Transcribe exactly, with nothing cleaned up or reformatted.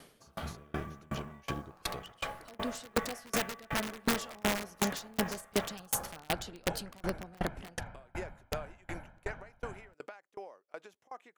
Będziemy musieli go powtarzać. Od dłuższego czasu zabiega Pan również o zwiększenie bezpieczeństwa, czyli odcinkowy pomiar prędkości.